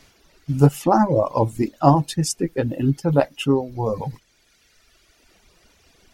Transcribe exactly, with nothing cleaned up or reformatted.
The flower of the artistic and intellectual world.